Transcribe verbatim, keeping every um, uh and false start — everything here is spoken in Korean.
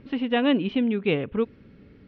시장은 이십육 일 브룩